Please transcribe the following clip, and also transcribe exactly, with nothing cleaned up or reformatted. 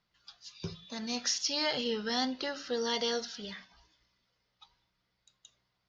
The next year he went to Philadelphia.